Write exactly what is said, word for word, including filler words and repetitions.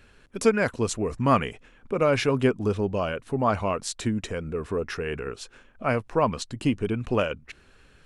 It's a necklace worth money, but I shall get little by it, for my heart's too tender for a trader's. I have promised to keep it in pledge."